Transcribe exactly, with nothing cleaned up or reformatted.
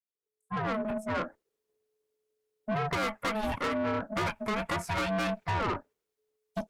そうなんですよ。なんかやっぱり、あの、誰かしらいないと、生